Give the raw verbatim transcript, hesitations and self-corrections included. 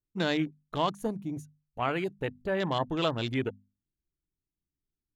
നായി Cox and Kings പഴയ തെറ്റായ മാപ്പുകളാ നൽകിയത്.